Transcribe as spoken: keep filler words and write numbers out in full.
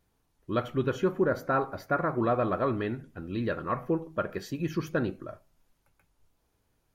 L'explotació forestal està regulada legalment en l'illa de Norfolk perquè sigui sostenible.